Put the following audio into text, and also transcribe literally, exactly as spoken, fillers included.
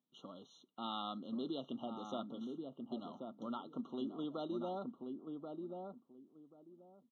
choice. Um, and maybe I can head this up. Um, if, maybe I can head you know, this up. We're not completely you know, ready we're there. Not completely ready there. Completely ready there.